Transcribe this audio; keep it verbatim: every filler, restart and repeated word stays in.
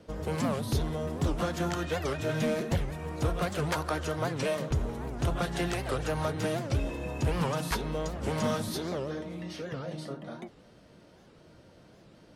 tó bá jówó jẹ́ kó jọlé, tó bá jọ mọ́ kájọ máa lẹ́, tó bá délé kọjá máa lẹ́, mímọ́ sí mọ́, mímọ́ sí mọ́.